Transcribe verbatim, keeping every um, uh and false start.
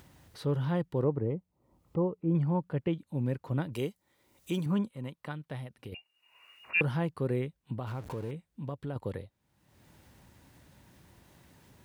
ᱥᱚᱨᱦᱟᱭ ᱯᱚᱨᱚᱵᱽ ᱨᱮ ᱛᱚ ᱤᱧᱦᱚᱸ ᱠᱟᱹᱴᱤᱡ ᱩᱢᱮᱨ ᱠᱷᱚᱱᱟᱜ ᱜᱮ ᱤᱧᱦᱚᱸᱧ ᱮᱱᱮᱡ ᱠᱟᱱ ᱛᱟᱦᱮᱸᱫ ᱜᱮ ᱥᱚᱨᱦᱟᱭ ᱠᱚᱨᱮ, ᱵᱟᱦᱟ ᱠᱚᱨᱮ, ᱵᱟᱯᱞᱟ ᱠᱚᱨᱮ᱾